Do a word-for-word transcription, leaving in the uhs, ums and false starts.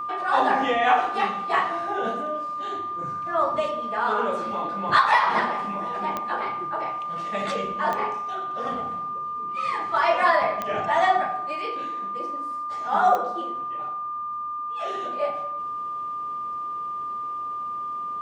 Brother. Oh, yeah? Yeah, yeah. Oh, baby dog. No, no, come on, come on. Okay, okay, okay, okay, okay. Okay. Okay. My brother. Yeah. My brother. This is, this is so cute. Yeah. Yeah.